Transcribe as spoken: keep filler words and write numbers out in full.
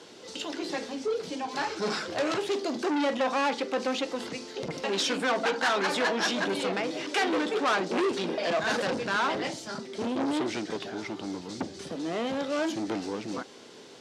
Je trouve que c'est agressif, c'est normal. Alors, c'est comme, comme il y a de l'orage, il n'y a pas de danger construit. Les cheveux en pétard, les yeux rougis de sommeil. Calme-toi, lui. Alors, ça, ça. Ça me gêne pas trop, j'entends ma voix. Sa mère. C'est une belle voix, je me...